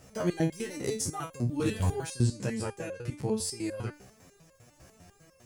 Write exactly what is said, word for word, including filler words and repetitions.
I mean, I get it. It's not the wooded horses and things like that that people see in other